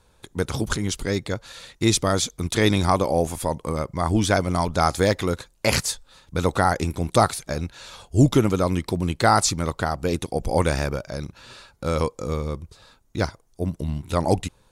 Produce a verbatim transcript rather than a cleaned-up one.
met de groep gingen spreken. Eerst maar eens een training hadden over van, uh, maar hoe zijn we nou daadwerkelijk echt met elkaar in contact? En hoe kunnen we dan die communicatie met elkaar beter op orde hebben? En uh, uh, ja, om, om dan ook die